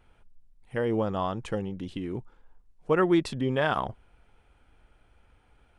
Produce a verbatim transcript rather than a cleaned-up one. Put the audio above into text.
Harry went on, turning to Hugh. "What are we to do now?"